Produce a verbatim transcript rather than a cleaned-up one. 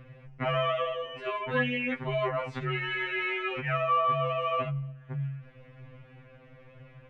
And away for Australia.